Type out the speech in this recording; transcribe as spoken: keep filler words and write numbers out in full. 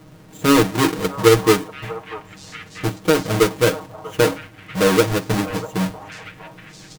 saw a group of joggers. He stopped on the track, shocked by what happened to him.